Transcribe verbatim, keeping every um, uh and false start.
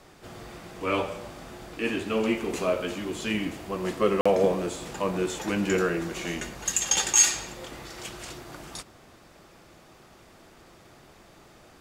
Well, it is no eco flap, as you will see when we put it all on this on this wind generating machine.